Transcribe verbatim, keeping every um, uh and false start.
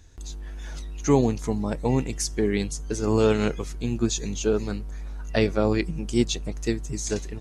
Drawing from my own experience as a learner of English and German, I value engaging activities that